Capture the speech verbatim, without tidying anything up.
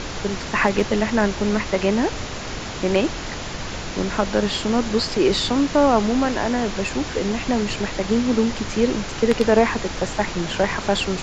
الحاجات اللي احنا هنكون محتاجينها هناك ونحضر الشنط. بصي الشنطة عموما انا بشوف ان احنا مش محتاجين هدوم كتير، انت كده كده رايحة تتفسحي مش رايحة فاشن